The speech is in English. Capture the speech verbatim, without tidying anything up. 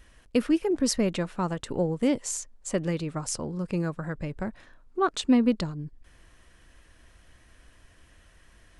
"If we can persuade your father to all this," said Lady Russell, looking over her paper, "much may be done."